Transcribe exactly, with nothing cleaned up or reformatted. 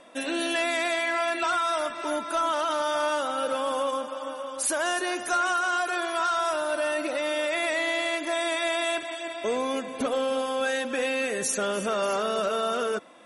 पुकारो सरकार आ रहे हैं, उठो बेसहारा।